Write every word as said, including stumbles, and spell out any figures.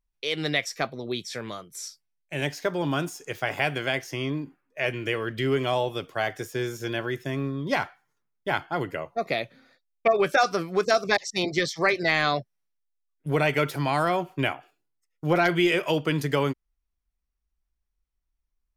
in the next couple of weeks or months? In the next couple of months, if I had the vaccine and they were doing all the practices and everything, yeah. Yeah, I would go. Okay. But without the without the vaccine, just right now. Would I go tomorrow? No. Would I be open to going